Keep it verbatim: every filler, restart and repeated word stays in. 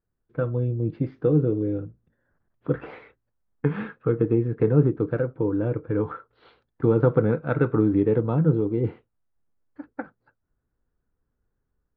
Está muy, muy chistoso, weón. Porque, porque te dices que no, si toca repoblar, pero ¿tú vas a poner a reproducir hermanos o qué?